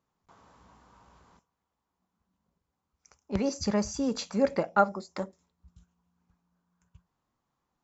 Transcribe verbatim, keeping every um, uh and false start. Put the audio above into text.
вести россия четвертое августа